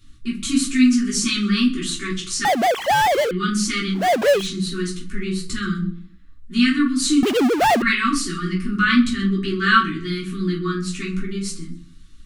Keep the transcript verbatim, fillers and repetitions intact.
If two strings of the same length are stretched side by side, one set in rotation so as to produce tone, the other will soon vibrate also, and the combined tone will be louder than if only one string produced it.